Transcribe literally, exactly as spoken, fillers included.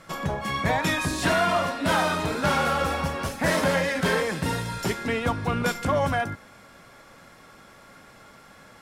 And it's sure not love. Hey baby, pick me up when the torment